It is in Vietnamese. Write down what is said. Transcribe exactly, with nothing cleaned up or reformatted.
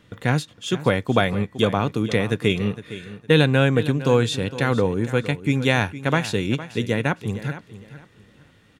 Podcast Sức khỏe của bạn do Báo Tuổi Trẻ thực hiện. Đây là nơi mà chúng tôi sẽ trao đổi với các chuyên gia, các bác sĩ để giải đáp những thắc